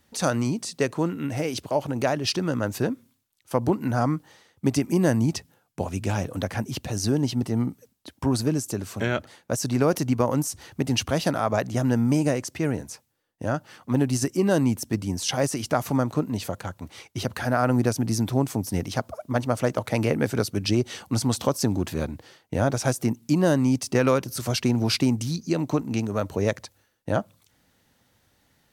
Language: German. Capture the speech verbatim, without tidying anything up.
Need der Kunden, hey, ich brauche eine geile Stimme in meinem Film, verbunden haben mit dem Inner Need, boah, wie geil. Und da kann ich persönlich mit dem Bruce Willis telefonieren. Ja. Weißt du, die Leute, die bei uns mit den Sprechern arbeiten, die haben eine mega Experience. Ja? Und wenn du diese Inner Needs bedienst, scheiße, ich darf von meinem Kunden nicht verkacken. Ich habe keine Ahnung, wie das mit diesem Ton funktioniert. Ich habe manchmal vielleicht auch kein Geld mehr für das Budget und es muss trotzdem gut werden. Ja? Das heißt, den Inner Need der Leute zu verstehen, wo stehen die ihrem Kunden gegenüber im Projekt. Ja?